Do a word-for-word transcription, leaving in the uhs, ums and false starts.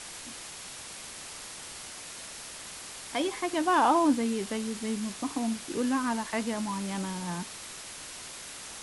أي حاجة بقى آه، زي زي زي ما بنحكم بيقول لها على حاجة معيّنة